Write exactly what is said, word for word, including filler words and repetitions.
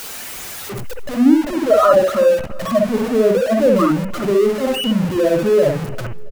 The newspaper article had prepared everyone for the reception of the idea.